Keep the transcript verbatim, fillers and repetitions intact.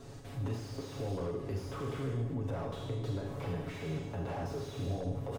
This swallow is twittering without internet connection and has a swarm of